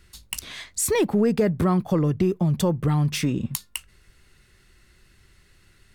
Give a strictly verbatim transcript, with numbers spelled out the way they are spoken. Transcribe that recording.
Snake wey get brown color dey on top brown tree.